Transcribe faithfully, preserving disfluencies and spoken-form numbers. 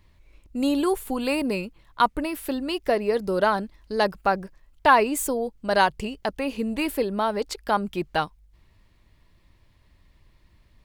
ਨੀਲੂ ਫੂਲੇ ਨੇ ਆਪਣੇ ਫ਼ਿਲਮੀ ਕਰੀਅਰ ਦੌਰਾਨ ਲਗਭਗ ਢਾਈ ਸੌ ਮਰਾਠੀ ਅਤੇ ਹਿੰਦੀ ਫ਼ਿਲਮਾਂ ਵਿੱਚ ਕੰਮ ਕੀਤਾ।